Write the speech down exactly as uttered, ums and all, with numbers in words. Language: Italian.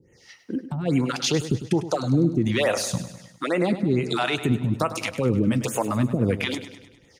hai un accesso totalmente diverso. Non è neanche la rete di contatti, che poi ovviamente è fondamentale, perché